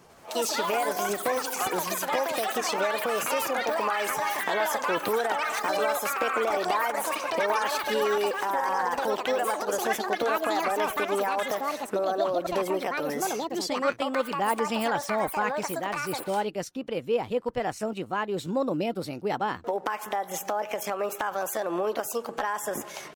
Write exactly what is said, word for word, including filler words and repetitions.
Aqui estiveram os visitantes, os visitantes que aqui estiveram conhecessem um pouco mais a nossa cultura, as nossas peculiaridades. Eu acho que a cultura mato-grossense, a cultura cuiabana esteve em alta no ano de dois mil e catorze. O senhor tem novidades em relação ao Parque Cidades Históricas, que prevê a recuperação de vários monumentos em Cuiabá? O Parque Cidades Históricas realmente está avançando muito, as cinco praças